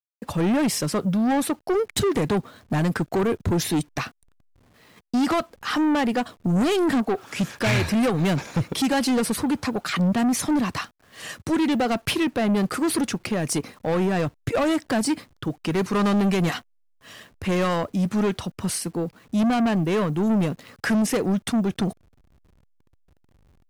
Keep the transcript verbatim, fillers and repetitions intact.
걸려 있어서 누워서 꿈틀대도 나는 그 꼴을 볼 수 있다. 이것 한 마리가 웽하고 귓가에 들려오면 기가 질려서 속이 타고 간담이 서늘하다. 뿌리를 박아 피를 빨면 그것으로 좋게야지 어이하여 뼈에까지 도끼를 불어넣는 게냐. 베어 이불을 덮어쓰고 이마만 내어 놓으면 금세 울퉁불퉁